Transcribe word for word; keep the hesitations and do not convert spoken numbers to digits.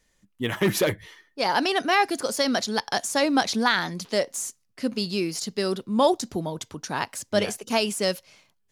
You know, so yeah, I mean, America's got so much so much land that could be used to build multiple multiple tracks, but yeah. it's the case of